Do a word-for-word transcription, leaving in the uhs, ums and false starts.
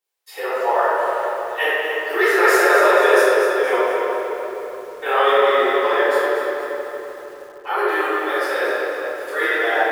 Hit them hard. And the reason I say it like this is, you know, and I'll even give you the players. I would do, like I said, three at the back.